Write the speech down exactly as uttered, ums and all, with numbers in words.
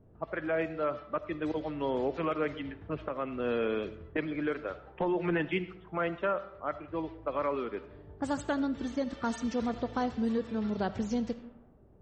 Апрель айында Баткенде болгон окуялардан кийин тыныштаган демилгелерде толугу менен жыйынтык чыкмайынча ар бир жолуктукта карала берет. Казакстандын президенти Касым Жомарт Токаев мөөнөтүнөн мурда президенттик